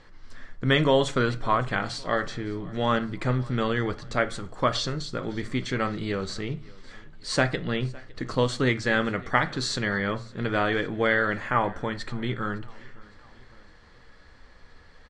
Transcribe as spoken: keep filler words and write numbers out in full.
The main goals for this podcast are to, one, become familiar with the types of questions that will be featured on the E O C. Secondly, to closely examine a practice scenario and evaluate where and how points can be earned.